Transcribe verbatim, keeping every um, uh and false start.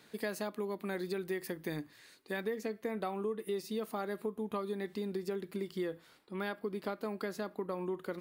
कैसे आप लोग अपना रिजल्ट देख सकते हैं। तो यहाँ देख सकते हैं डाउनलोड ए C F R F O two thousand eighteen result click किया। तो मैं आपको दिखाता हूँ कैसे आपको डाउनलोड करना